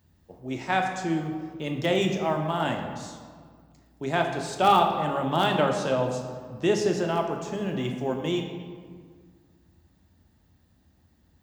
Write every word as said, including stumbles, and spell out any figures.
We have to engage our minds. We have to stop and remind ourselves, this is an opportunity for me